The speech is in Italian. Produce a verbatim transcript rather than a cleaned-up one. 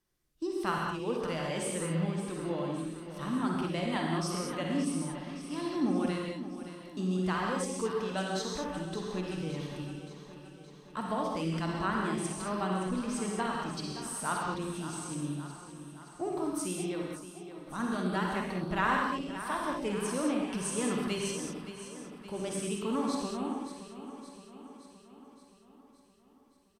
Infatti, oltre a essere molto buoni, fanno anche bene al nostro organismo e all'umore. In Italia si coltivano soprattutto quelli verdi. A volte in campagna si trovano quelli selvatici, saporitissimi. Un consiglio: quando andate a comprarli, fate attenzione che siano freschi. Come si riconoscono?